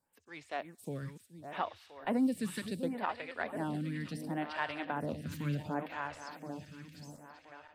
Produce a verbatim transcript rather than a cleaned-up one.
reset for health. I think this is such a big topic right now, and we were just kind of chatting about it before the podcast.